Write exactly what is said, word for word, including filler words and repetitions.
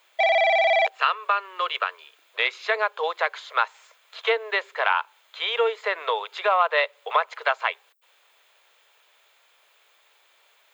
さんばん乗り場に列車が到着します。危険ですから黄色い線の内側でお待ちください。